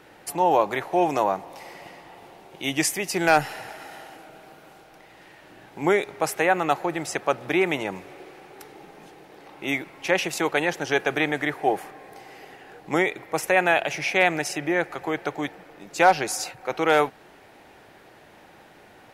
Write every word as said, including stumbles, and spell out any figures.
Снова греховного. И действительно, мы постоянно находимся под бременем. И чаще всего, конечно же, это бремя грехов. Мы постоянно ощущаем на себе какую-то такую тяжесть, которая